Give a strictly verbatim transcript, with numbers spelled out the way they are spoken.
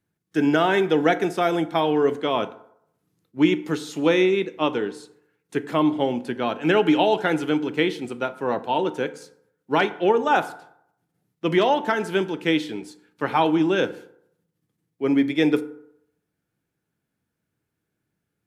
denying the reconciling power of God, we persuade others to come home to God. And there will be all kinds of implications of that for our politics, right or left. There'll be all kinds of implications for how we live when we begin to